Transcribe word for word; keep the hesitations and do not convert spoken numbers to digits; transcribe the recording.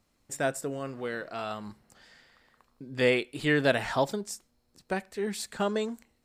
That's the one where um, they hear that a health inspector's coming,